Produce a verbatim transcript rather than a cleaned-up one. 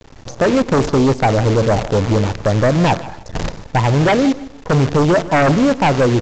راستای توسعه سواحل راهبردی مقدون‌دار ندارد و همین دلیل کمیته عالی فضای